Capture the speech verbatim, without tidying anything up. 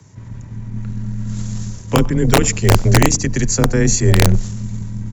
папины дочки двести тридцатая серия